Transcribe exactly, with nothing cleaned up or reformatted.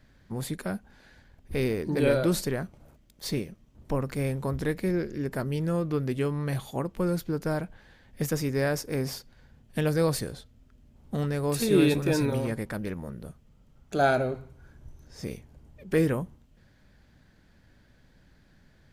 música, eh, de yeah. la industria, sí, porque encontré que el, el camino donde yo mejor puedo explotar estas ideas es en los negocios. Un negocio sí, es entiendo. Una semilla que cambia el mundo. Claro. Sí, pero